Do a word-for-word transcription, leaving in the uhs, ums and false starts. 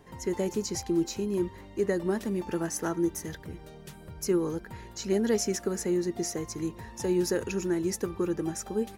святоотеческим учением и догматами православной церкви. Теолог, член Российского союза писателей, Союза журналистов города Москвы